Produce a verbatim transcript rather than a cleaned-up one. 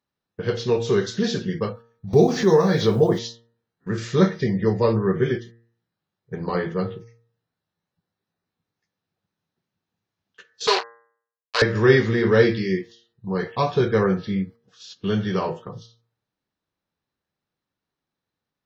perhaps not so explicitly, but both your eyes are moist, reflecting your vulnerability and my advantage. So I gravely radiate my utter guarantee of splendid outcomes.